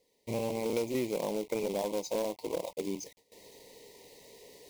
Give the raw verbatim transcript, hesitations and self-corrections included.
لذيذة، أو ممكن نلعبها سوا تبقى لذيذة.